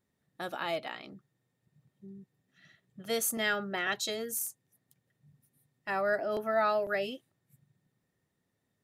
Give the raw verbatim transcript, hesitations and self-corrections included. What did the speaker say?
of iodine. This now matches our overall rate.